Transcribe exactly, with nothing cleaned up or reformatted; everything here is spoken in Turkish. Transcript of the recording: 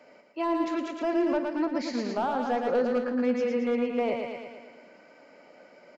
Yani çocukların bakımı dışında özellikle öz bakım becerileriyle